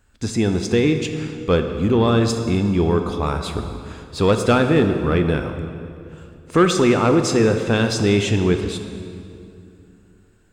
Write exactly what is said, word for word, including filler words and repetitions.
to see on the stage, but utilized in your classroom. So let's dive in right now. Firstly, I would say that fascination with